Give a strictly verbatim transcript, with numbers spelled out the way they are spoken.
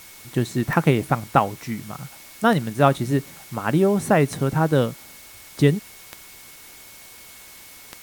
就是它可以放道具嘛。那你们知道，其实马里奥赛车它的减